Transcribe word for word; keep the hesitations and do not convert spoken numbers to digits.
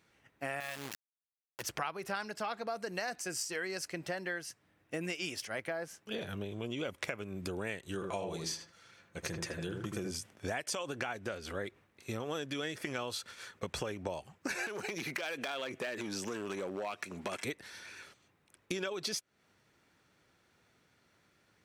And it's probably time to talk about the Nets as serious contenders in the East, right, guys? Yeah, I mean, when you have Kevin Durant, you're, you're always a contender, contender because that's all the guy does, right? You don't want to do anything else but play ball. When you got a guy like that who's literally a walking bucket, you know, it just